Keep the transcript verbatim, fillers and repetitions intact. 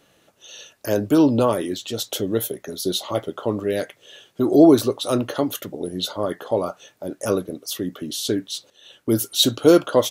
And Bill Nighy is just terrific as this hypochondriac who always looks uncomfortable in his high collar and elegant three-piece suits, with superb costumes